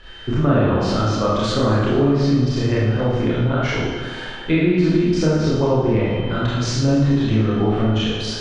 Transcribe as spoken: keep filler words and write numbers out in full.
With males, as above described, always seems to him healthy and natural. It leaves a deep sense of well-being and has cemented durable friendships.